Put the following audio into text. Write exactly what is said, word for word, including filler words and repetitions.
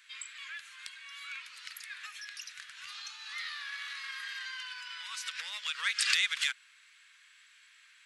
Lost the ball, went right to David.